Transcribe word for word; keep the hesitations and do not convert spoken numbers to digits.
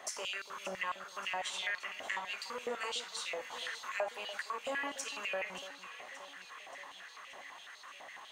stable economic connection and mutual relationship have been co-parenting their needs.